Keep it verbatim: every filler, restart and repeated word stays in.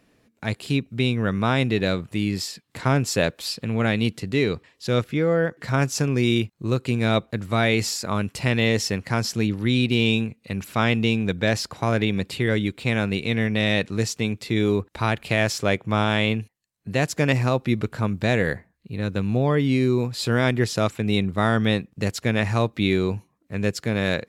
I keep being reminded of these concepts and what I need to do. So if you're constantly looking up advice on tennis and constantly reading and finding the best quality material you can on the internet, listening to podcasts like mine, that's going to help you become better. You know, the more you surround yourself in the environment that's going to help you and that's going to